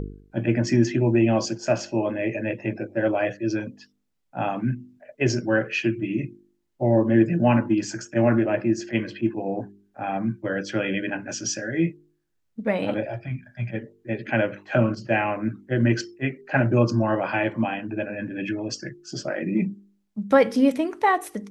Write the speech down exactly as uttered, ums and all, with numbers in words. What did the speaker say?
Like they can see these people being all successful, and they and they think that their life isn't um, isn't where it should be, or maybe they want to be they want to be like these famous people, um, where it's really maybe not necessary. Right. Uh, I think I think it, it kind of tones down. It makes it kind of builds more of a hive mind than an individualistic society. But do you think that's the